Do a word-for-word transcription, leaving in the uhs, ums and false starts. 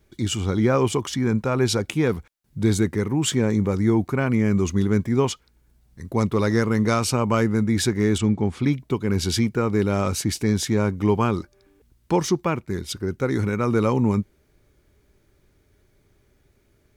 y sus aliados occidentales a Kiev desde que Rusia invadió Ucrania en dos mil veintidós. En cuanto a la guerra en Gaza, Biden dice que es un conflicto que necesita de la asistencia global. Por su parte, el secretario general de la ONU,